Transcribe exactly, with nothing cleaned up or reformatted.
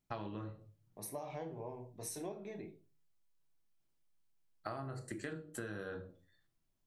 اه والله. مصلحة حلوة اه، بس الواد جري. اه انا افتكرت،